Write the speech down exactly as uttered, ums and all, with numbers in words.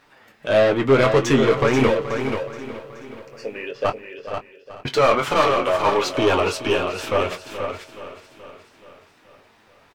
Eh, vi börjar på tio poäng då. Som blir det så. Utöver förhållande har vår spelare spelare för... för